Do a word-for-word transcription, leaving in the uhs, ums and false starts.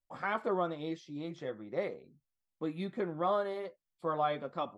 have to run the H G H every day, but you can run it for like a couple